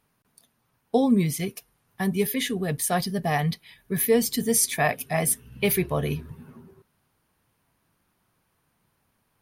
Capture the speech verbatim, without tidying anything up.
AllMusic and the official website of the band refers to this track as "Everybody".